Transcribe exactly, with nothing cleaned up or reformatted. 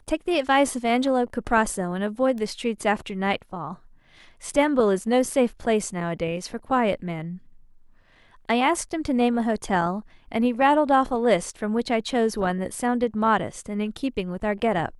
Take the advice of Angelo Caprasso and avoid the streets after nightfall. Istanbul is no safe place nowadays for quiet men. I asked him to name a hotel, and he rattled off a list from which I chose one that sounded modest and in keeping with our get-up.